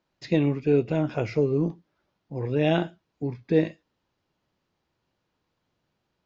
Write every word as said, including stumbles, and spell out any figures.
Azken urteotan jaso du, ordea, urte